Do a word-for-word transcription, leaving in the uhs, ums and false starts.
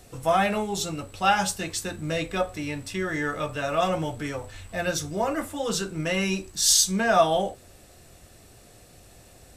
vinyls and the plastics that make up the interior of that automobile. And as wonderful as it may smell,